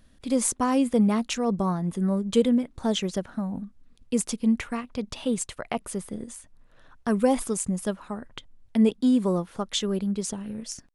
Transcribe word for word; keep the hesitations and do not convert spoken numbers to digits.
To despise the natural bonds and the legitimate pleasures of home is to contract a taste for excesses, a restlessness of heart, and the evil of fluctuating desires.